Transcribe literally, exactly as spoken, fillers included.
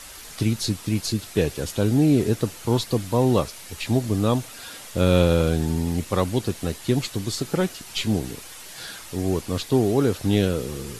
тридцать — тридцать пять. Остальные это просто балласт. Почему бы нам э, не поработать над тем, чтобы сократить? Почему нет? Вот, на что Олев мне